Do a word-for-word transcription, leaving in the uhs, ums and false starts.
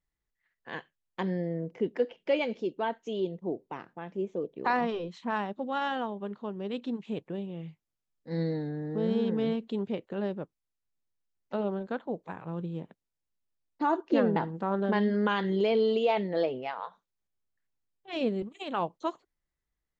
อ่ะอันคือก็ก็ยังคิดว่าจีนถูกปากมากที่สุดอยู่ใช่เนาะใช่เพราะว่าเราเป็นคนไม่ได้กินเผ็ดด้วยไงอืไม่ไม่ได้มกินเผ็ดก็เลยแบบเออมันก็ถูกปากเราดีอะชอบอย่างกินแบบตอนนั้นมันมันเลี่ยนเลี่ยนๆอะไรอย่างเงี้ยเหรอไม่ไม่หรอกก็